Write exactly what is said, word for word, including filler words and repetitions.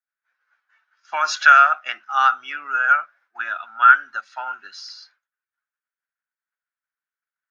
Foster and R. Meurer were among the founders.